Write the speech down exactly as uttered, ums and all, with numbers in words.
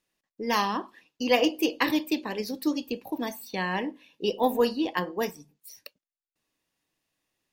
Là, il a été arrêté par les autorités provinciales et envoyé à Wasit.